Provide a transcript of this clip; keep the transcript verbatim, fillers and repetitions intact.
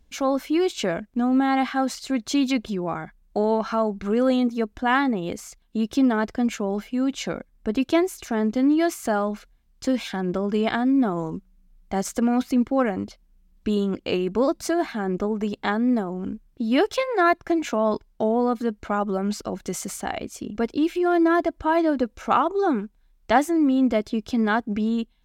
actual future. No matter how strategic you are or how brilliant your plan is, you cannot control future, but you can strengthen yourself to handle the unknown. That's the most important. Being able to handle the unknown. You cannot control all of the problems of the society, but if you are not a part of the problem, doesn't mean that you cannot be